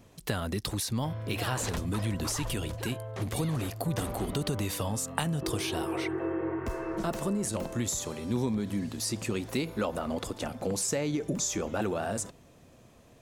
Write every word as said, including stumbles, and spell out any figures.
T'as un détroussement et grâce à nos modules de sécurité, nous prenons les coûts d'un cours d'autodéfense à notre charge. Apprenez-en plus sur les nouveaux modules de sécurité lors d'un entretien conseil ou sur Baloise.